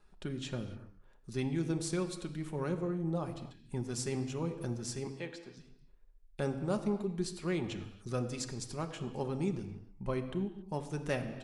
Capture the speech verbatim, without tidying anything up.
to each other. They knew themselves to be forever united in the same joy and the same ecstasy. And nothing could be stranger than this construction of an Eden by two of the damned.